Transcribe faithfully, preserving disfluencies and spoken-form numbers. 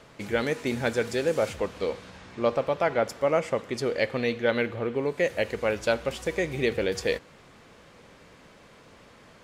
এই গ্রামে তিন হাজার জেলে বাস করত। লতাপাতা গাছপালা সবকিছু এখন এই গ্রামের ঘরগুলোকে একেবারে চারপাশ থেকে ঘিরে ফেলেছে।